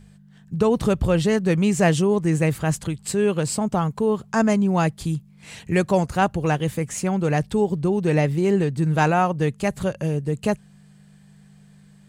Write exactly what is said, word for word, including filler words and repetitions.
D'autres projets de mise à jour des infrastructures sont en cours à Maniwaki. Le contrat pour la réfection de la tour d'eau de la ville d'une valeur de quatre, euh, de quatre